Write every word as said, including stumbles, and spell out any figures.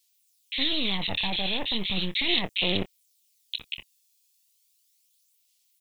Samun ya baka da ratsin fari tana tsaye.